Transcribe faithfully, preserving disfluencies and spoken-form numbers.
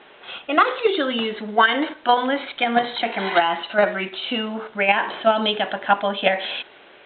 And I usually use one boneless, skinless chicken breast for every two wraps, so I'll make up a couple here.